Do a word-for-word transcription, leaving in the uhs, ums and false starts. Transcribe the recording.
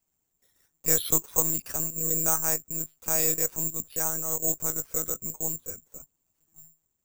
Der Schutz von Migrantenminderheiten ist Teil der vom sozialen Europa geförderten Grundsätze.